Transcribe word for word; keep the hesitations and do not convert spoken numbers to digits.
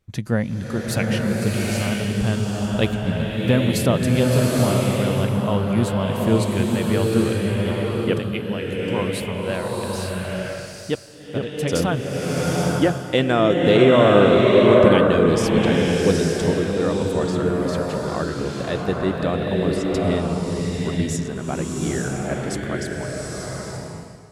integrating the grip section with the design of the pen. Like, then we start to get to the point where we're like, oh, I'll use one, it feels good, maybe I'll do it. Yep. It like grows from there, I guess. Yep. But yep. It takes so, time. Yeah, and uh, they are, one thing I noticed, which I wasn't totally clear on before I started researching the article, that, that they've done almost ten releases in about a year at this price point.